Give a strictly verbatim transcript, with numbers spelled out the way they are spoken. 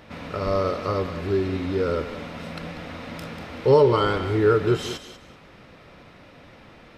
uh, of the uh, oil line here. This